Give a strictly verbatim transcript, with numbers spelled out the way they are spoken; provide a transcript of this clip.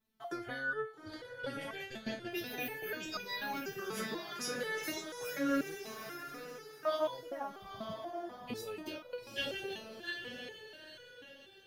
of hair. Here's the man with the Kirby boxes. Oh, yeah. He's like, yeah.